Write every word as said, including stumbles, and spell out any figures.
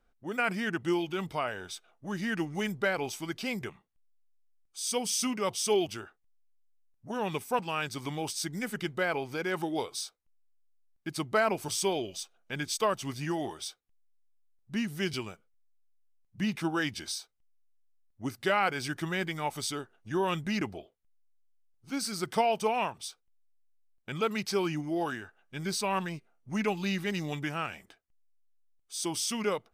We're not here to build empires. We're here to win battles for the kingdom. So suit up, soldier. We're on the front lines of the most significant battle that ever was. It's a battle for souls, and it starts with yours. Be vigilant. Be courageous. With God as your commanding officer, you're unbeatable. This is a call to arms. And let me tell you, warrior, in this army, we don't leave anyone behind. So suit up